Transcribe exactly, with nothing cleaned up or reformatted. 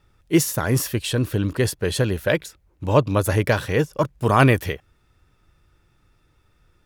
اس science fiction film کے special effects بہت مضحکہ خیز اور پرانے تھے۔